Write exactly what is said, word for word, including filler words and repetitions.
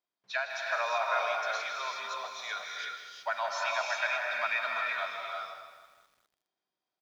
Ja ens farà la realització de les inspeccions, quan els siga requerit de manera motivada.